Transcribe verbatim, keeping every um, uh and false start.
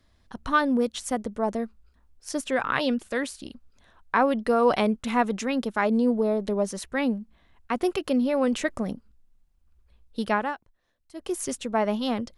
Upon which said the brother, "Sister, I am thirsty. I would go and have a drink if I knew where there was a spring. I think I can hear one trickling." He got up, took his sister by the hand,